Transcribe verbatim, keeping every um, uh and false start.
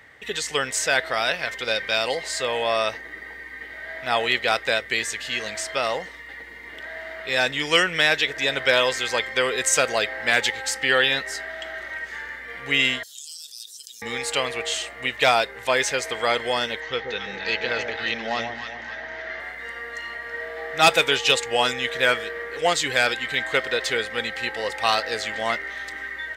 You could just learn Sakurai after that battle, so uh, now we've got that basic healing spell. And you learn magic at the end of battles. There's like there it said like magic experience. We Moonstones, which we've got. Vice has the red one equipped, and Aka has the green one. Not that there's just one. You can have once you have it, you can equip it to as many people as po as you want.